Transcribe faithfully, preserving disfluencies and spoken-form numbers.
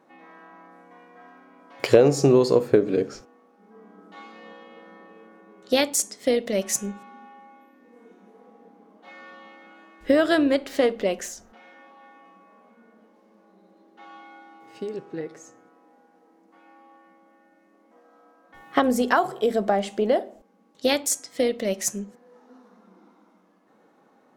Grenzenlos auf Filplex. Jetzt Filplexen. Höre mit Filplex. Filplex. Haben Sie auch Ihre Beispiele? Jetzt Filplexen.